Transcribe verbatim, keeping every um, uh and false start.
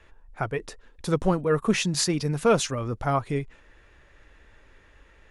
habit, to the point where a cushioned seat in the first row of the parquet